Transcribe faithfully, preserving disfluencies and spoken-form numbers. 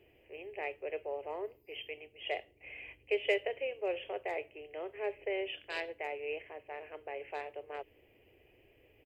تو این رگبار باران پیش بینی میشه که شدت این بارش‌ها در گیلان هستش. قطع دریای خزر هم برای فردا مب